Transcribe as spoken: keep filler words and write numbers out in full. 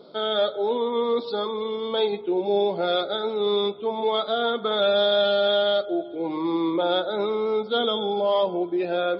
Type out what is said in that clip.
سميتموها أنتم وآباؤكم ما أنزل الله بها